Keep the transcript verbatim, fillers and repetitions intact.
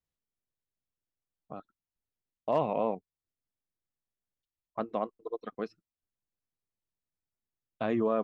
اه اه عنده عنده نظره كويسه. ايوه